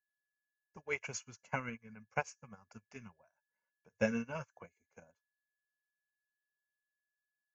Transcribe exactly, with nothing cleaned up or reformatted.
The waitress was carrying an impressive amount of dinnerware, but then an earthquake occurred.